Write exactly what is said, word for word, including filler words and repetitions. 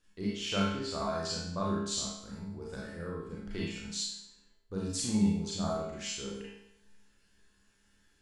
H shut his eyes and muttered something with an air of impatience, but its meaning was not understood.